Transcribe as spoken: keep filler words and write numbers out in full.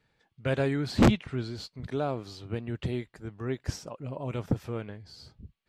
Better use heat-resistant gloves when you take the bricks out of the furnace.